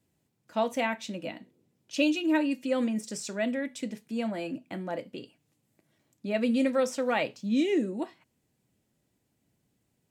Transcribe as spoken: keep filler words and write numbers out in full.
Call to action again. Changing how you feel means to surrender to the feeling and let it be. You have a universal right. You